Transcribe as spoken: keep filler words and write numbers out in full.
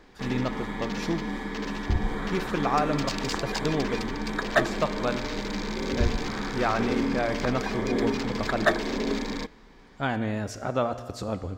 خلينا نقول طب شو كيف العالم رح يستخدمه بالمستقبل يعني كنفسه هو متخلف؟ يعني هذا أعتقد سؤال مهم.